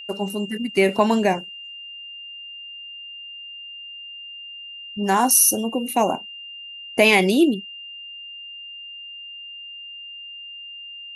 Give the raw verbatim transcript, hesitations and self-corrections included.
Eu confundo o tempo inteiro com mangá. Nossa, nunca ouvi falar. Tem anime?